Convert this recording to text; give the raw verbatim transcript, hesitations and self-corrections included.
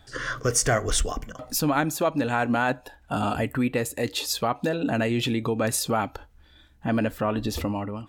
Let's start with Swapnil. So I'm Swapnil Harmath. Uh, I tweet as H Swapnil, and I usually go by Swap. I'm a nephrologist from Ottawa.